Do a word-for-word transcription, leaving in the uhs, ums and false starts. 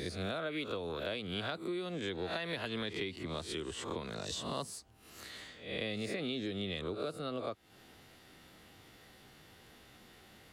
ですね、アラビートだいにひゃくよんじゅうごかいめ始めていきます。よろしくお願いします。えー、にせんにじゅうにねんろくがつなのか